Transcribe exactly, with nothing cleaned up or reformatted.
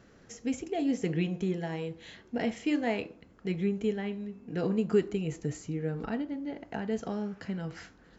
Basically I use the green tea line, but I feel like the green tea line the only good thing is the serum other than that others all kind of